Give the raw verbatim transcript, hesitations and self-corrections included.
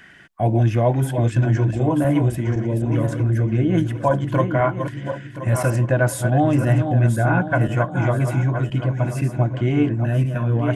alguns jogos que você não jogou, né? E você jogou alguns jogos que eu não joguei, e a gente pode trocar essas interações, né? Recomendar, cara, joga, joga esse jogo aqui que é parecido com aquele, né? Então eu acho